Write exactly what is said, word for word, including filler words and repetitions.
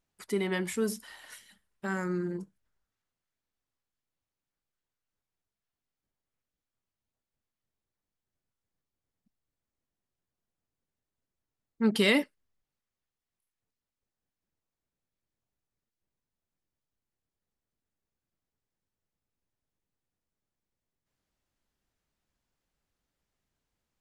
écouter les mêmes choses. Euh, ok.